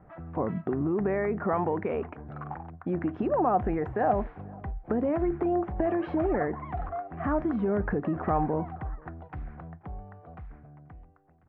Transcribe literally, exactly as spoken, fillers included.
for blueberry crumble cake. You could keep them all to yourself, but everything's better shared. How does your cookie crumble?